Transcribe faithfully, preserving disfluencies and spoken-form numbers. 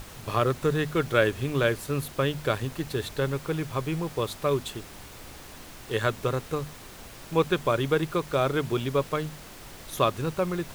ଭାରତରେ ଏକ driving licence ପାଇଁ କାହିଁକି ଚେଷ୍ଟା ନକଲି ଭାବି ମୁଁ ପସ୍ତାଉଛି। ଏହାଦ୍ୱାରା ତ ମୋତେ ପାରିବାରିକ କାର୍‌ରେ ବୁଲିବା ପାଇଁ ସ୍ୱାଧୀନତା ମିଳିଥାନ୍ତା।